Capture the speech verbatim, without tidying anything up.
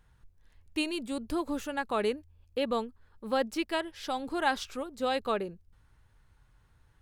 তিনি যুদ্ধ ঘোষণা করেন এবং ভজ্জিকার সঙ্ঘরাষ্ট্র জয় করেন।